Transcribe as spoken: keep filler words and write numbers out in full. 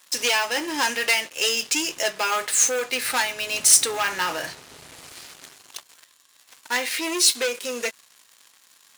to the oven, one hundred eighty, about forty-five minutes to one hour. I finished baking the